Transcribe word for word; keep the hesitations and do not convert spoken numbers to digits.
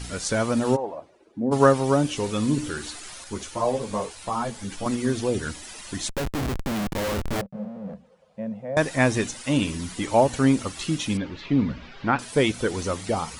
a Savonarola, more reverential than Luther's, which followed about five and twenty years later, respected the king and had as its aim the altering of teaching that was human, not faith that was of God.